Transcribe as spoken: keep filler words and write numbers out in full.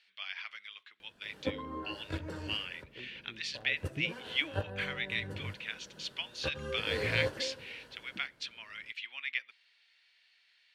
by having a look at what they do online. And this has been the Your Harrogate podcast, sponsored by Hacks. So we're back tomorrow. If you want to get the